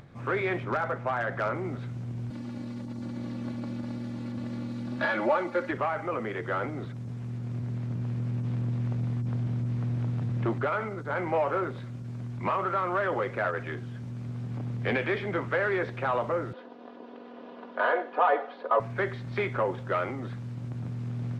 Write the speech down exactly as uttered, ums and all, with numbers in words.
three-inch rapid-fire guns, and one fifty-five millimeter guns, to guns and mortars mounted on railway carriages, in addition to various calibers and types of fixed seacoast guns